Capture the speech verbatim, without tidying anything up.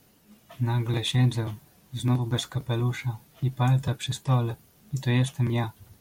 "Nagle siedzę, znowu bez kapelusza i palta przy stole, i to jestem ja."